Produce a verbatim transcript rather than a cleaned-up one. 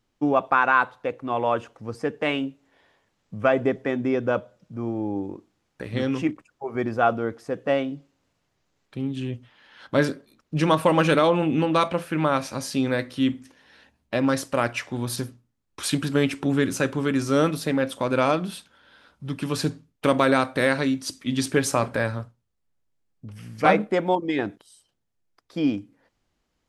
do aparato tecnológico que você tem, vai depender da, do, do tipo de pulverizador que você tem. Entendi. Mas, de uma forma geral, não, não dá para afirmar assim, né, que é mais prático você simplesmente pulver, sair pulverizando cem metros quadrados do que você trabalhar a terra e, dis- e dispersar a terra, Vai sabe? ter momentos que